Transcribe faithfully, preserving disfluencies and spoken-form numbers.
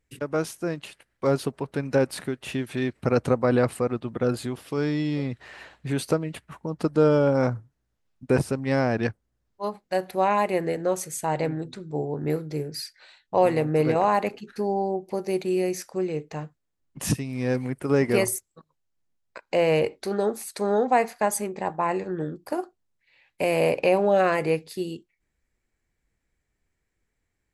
É bastante. Tipo, as oportunidades que eu tive para trabalhar fora do Brasil foi justamente por conta da, dessa minha área. Pô, da tua área, né? Nossa, essa área é Uhum. muito boa, meu Deus. É Olha, muito melhor legal. área que tu poderia escolher, tá? Sim, é muito Porque legal. assim, é, tu não, tu não vai ficar sem trabalho nunca. É, é uma área que